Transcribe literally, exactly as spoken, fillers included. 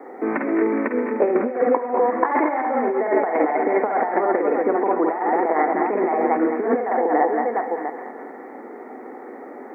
El Vicepoco ha creado medidas para el acceso a cargos de elección popular que garanticen la inclusión de la población de la población.